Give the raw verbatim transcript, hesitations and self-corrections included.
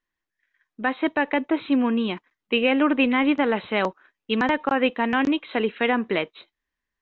Va ser pecat de simonia, digué l'ordinari de la Seu, i mà de codi canònic se li feren plets.